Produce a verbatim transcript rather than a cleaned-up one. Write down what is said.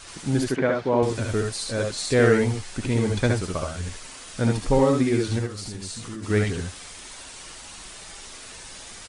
Mister Caswell's efforts at staring became intensified, and poor Leah's nervousness grew greater.